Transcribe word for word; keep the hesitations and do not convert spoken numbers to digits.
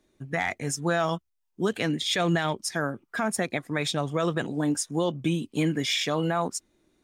that as well. Look in the show notes. Her contact information, those relevant links will be in the show notes.